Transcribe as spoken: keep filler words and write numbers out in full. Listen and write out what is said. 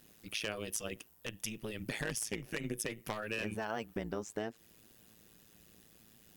show, it's like a deeply embarrassing thing to take part in. Is that like Bindle stuff?